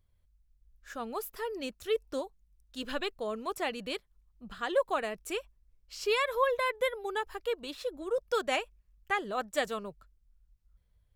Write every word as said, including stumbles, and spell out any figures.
সংস্থার নেতৃত্ব কীভাবে কর্মচারীদের ভালো করার চেয়ে শেয়ারহোল্ডারদের মুনাফাকে বেশি গুরুত্ব দেয় তা লজ্জাজনক।